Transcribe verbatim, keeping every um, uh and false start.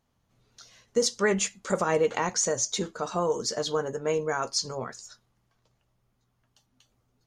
This bridge provided access to Cohoes as one of the main routes north.